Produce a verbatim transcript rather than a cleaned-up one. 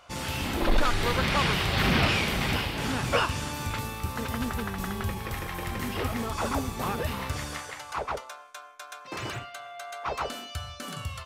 Chakra recovered! Is there anything you need? You should not lose it.